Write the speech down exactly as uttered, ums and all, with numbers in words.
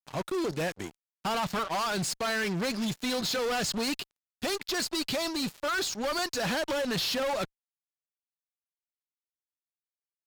How cool would that be? Hot off her awe-inspiring Wrigley Field show last week, Pink just became the first woman to headline the show